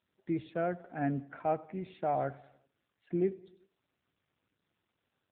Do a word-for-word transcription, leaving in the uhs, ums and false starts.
t-shirt and khaki shorts, slips